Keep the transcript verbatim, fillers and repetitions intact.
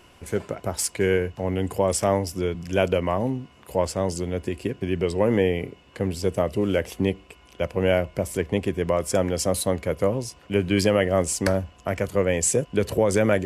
En fait, parce qu'on a une croissance de, de la demande, croissance de notre équipe et des besoins, mais comme je disais tantôt, la clinique, la première partie de la clinique était bâtie en dix-neuf cent soixante-quatorze, le deuxième agrandissement en quatre-vingt-sept, le troisième agrandissement